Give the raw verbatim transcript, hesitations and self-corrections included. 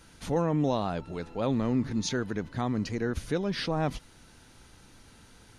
Forum Live with well-known conservative commentator Phyllis Schlafly.